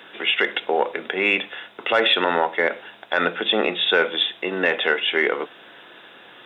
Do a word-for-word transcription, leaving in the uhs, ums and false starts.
restrict or impede the place on the market and the putting into service in their territory of a